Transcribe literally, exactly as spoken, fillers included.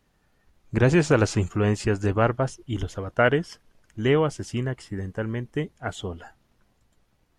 Gracias a las influencias de Barbas y los Avatares, Leo asesina accidentalmente a Zola.